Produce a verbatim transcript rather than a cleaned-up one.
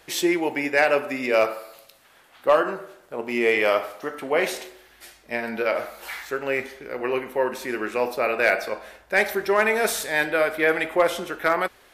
You see will be that of the uh, garden. That'll be a uh, drip to waste, and uh, certainly uh, we're looking forward to see the results out of that. So thanks for joining us, and uh, if you have any questions or comments,